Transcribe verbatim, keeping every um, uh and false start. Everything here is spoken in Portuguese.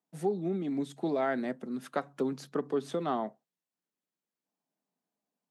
volume muscular, né, para não ficar tão desproporcional.